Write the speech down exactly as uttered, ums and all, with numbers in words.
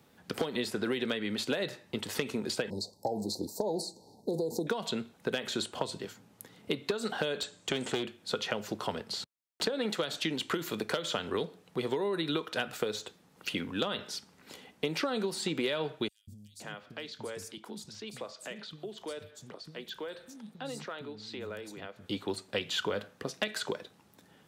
The point is that the reader may be misled into thinking the statement is obviously false if they've forgotten that X was positive. It doesn't hurt to include such helpful comments. Turning to our student's proof of the cosine rule, we have already looked at the first few lines. In triangle C B L, we have a squared equals c plus x all squared plus h squared, and in triangle C L A we have equals h squared plus x squared.